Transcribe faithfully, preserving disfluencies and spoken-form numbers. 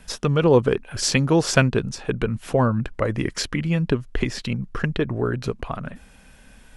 In the middle of it, a single sentence had been formed by the expedient of pasting printed words upon it.